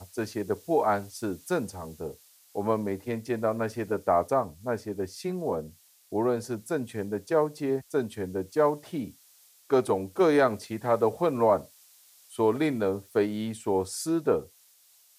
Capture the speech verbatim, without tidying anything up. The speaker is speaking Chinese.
这些的不安是正常的。我们每天见到那些的打仗，那些的新闻，无论是政权的交接、政权的交替，各种各样其他的混乱，所令人匪夷所思的，